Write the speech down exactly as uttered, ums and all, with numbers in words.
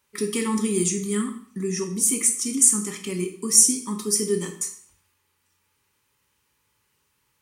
le calendrier julien, le jour bissextile s'intercalait aussi entre ces deux dates.